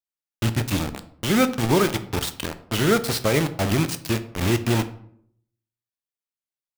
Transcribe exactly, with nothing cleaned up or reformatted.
Екатерина. Живет в городе Курске. Живет со своим одиннадцатилетним